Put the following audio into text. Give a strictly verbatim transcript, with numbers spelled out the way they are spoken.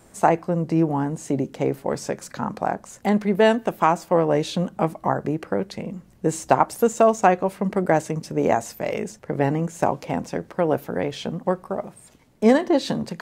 cyclin D one C D K four six complex and prevent the phosphorylation of R B protein. This stops the cell cycle from progressing to the S phase, preventing cell cancer proliferation or growth. In addition to